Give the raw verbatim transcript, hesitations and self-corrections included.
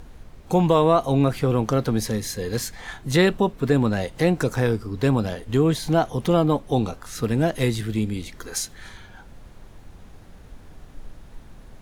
こんばんは、音楽評論家の富澤一世です。 ジェイポップ でもない演歌歌謡曲でもない良質な大人の音楽、それがエイジフリーミュージックです。